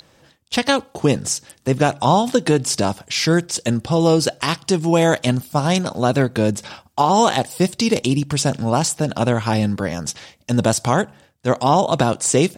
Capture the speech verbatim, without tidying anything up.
Check out Quince. They've got all the good stuff, shirts and polos, activewear, and fine leather goods, all at fifty to eighty percent less than other high-end brands. And the best part? They're all about safe,